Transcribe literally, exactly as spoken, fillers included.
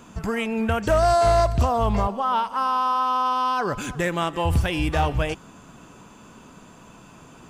Bring no dope, come a war. Them a go fade away.